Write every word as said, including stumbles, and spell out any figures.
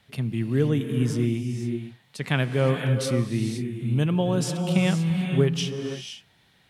It can be really easy to kind of go into the minimalist camp, which